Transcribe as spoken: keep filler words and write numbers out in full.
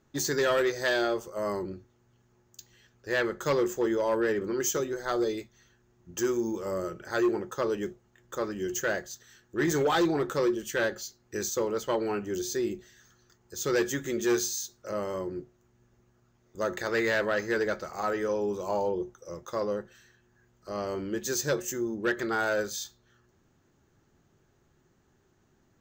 you see they already have um, they have it colored for you already. But let me show you how they do uh, how you want to color your color your tracks. The reason why you want to color your tracks is so that's why I wanted you to see, so that you can just um, like how they have right here. They got the audios all uh, color. Um, it just helps you recognize